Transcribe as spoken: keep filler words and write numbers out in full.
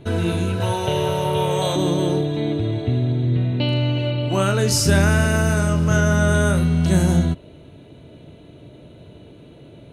وليس